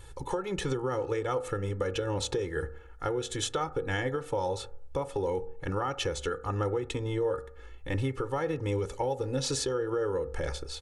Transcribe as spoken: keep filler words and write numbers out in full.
According to the route laid out for me by General Stager, I was to stop at Niagara Falls, Buffalo, and Rochester on my way to New York, and he provided me with all the necessary railroad passes.